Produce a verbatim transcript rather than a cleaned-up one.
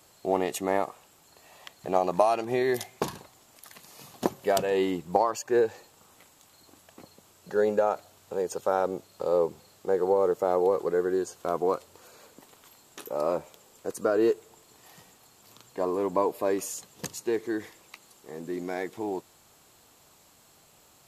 one inch mount. And on the bottom here, got a Barska green dot. I think it's a five uh, megawatt or five watt, whatever it is, five watt. Uh, that's about it. Got a little boat face sticker and the Magpul